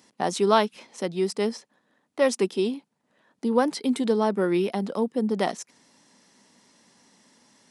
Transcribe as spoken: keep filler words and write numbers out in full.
"As you like," said Eustace. "There's the key." They went into the library and opened the desk.